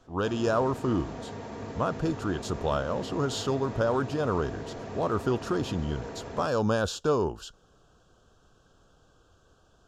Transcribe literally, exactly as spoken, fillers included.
Ready Hour Foods. My Patriot Supply also has solar power generators, water filtration units, biomass stoves.